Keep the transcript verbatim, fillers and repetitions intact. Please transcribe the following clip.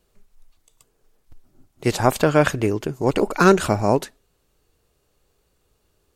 Dit Haftara-gedeelte wordt ook aangehaald